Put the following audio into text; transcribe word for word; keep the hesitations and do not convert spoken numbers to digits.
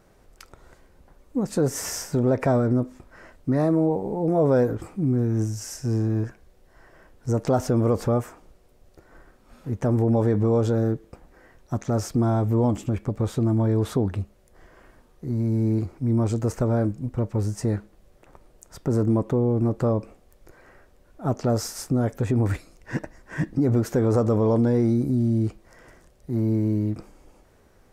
Znaczy zwlekałem, no, miałem umowę z, z Atlasem Wrocław i tam w umowie było, że Atlas ma wyłączność po prostu na moje usługi. I mimo, że dostawałem propozycję z P Z Motu, no to Atlas, no jak to się mówi, nie był z tego zadowolony i, i, i